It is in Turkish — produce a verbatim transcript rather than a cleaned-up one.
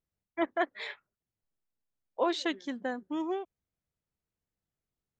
O şekilde. Hı hı.